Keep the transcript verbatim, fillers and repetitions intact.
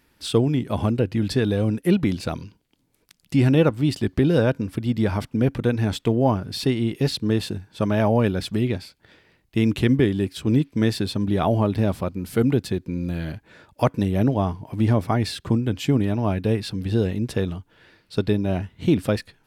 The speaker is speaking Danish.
Sony og Honda, de vil til at lave en elbil sammen. De har netop vist lidt billeder af den, fordi de har haft den med på den her store C E S-messe, som er over i Las Vegas. Det er en kæmpe elektronikmesse, som bliver afholdt her fra den femte til den ottende januar, og vi har faktisk kun den syvende januar i dag, som vi sidder og indtaler. Så den er helt frisk